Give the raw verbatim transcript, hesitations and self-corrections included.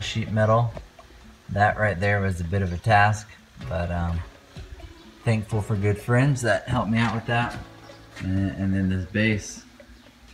sheet metal. That right there was a bit of a task, but um, thankful for good friends that helped me out with that. And, and then this base,